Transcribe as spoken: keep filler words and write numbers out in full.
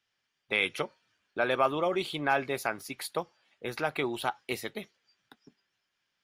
De hecho, la levadura original de San Sixto es la que usa St.